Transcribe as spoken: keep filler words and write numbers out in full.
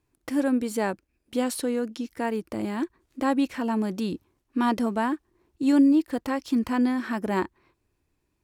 धोरोम बिजाब व्यासयज्ञिकारिताया दाबि खालामो दि माधबआ इयुन्नि खोथा खिन्थानो हाग्रा।